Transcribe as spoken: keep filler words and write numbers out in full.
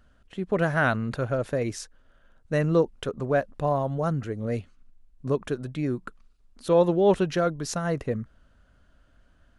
She put a hand to her face, then looked at the wet palm wonderingly, looked at the Duke, saw the water jug beside him.